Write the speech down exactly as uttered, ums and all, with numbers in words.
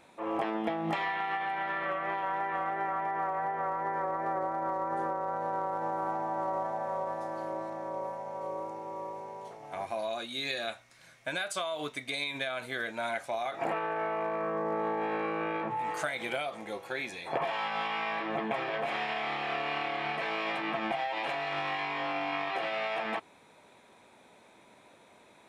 Oh yeah, and that's all with the gain down here at nine o'clock. Crank it up and go crazy.